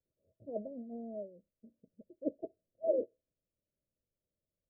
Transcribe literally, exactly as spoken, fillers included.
ขอแบ่งหน่อย